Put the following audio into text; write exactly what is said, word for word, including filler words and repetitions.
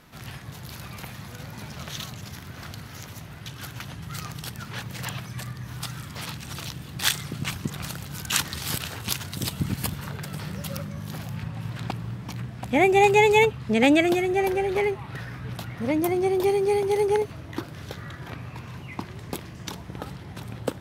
Jalan, jalan, jalan, jalan, jalan, jalan, jalan, jalan, jalan, jalan, jalan, jalan, jalan, jalan, jalan, jalan, jalan.